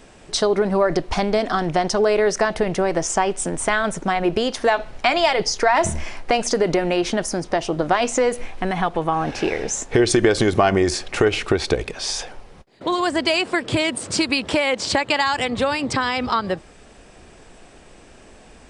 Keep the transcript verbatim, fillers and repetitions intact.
Children who are dependent on ventilators got to enjoy the sights and sounds of Miami Beach without any added stress, thanks to the donation of some special devices and the help of volunteers. Here's C B S News Miami's Trish Christakis. Well, it was a day for kids to be kids. Check it out, enjoying time on the